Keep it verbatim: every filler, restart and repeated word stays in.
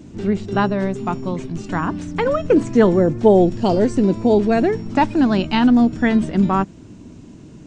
ruched leathers, buckles, and straps. And we can still wear bold colors in the cold weather. Definitely animal prints, embossed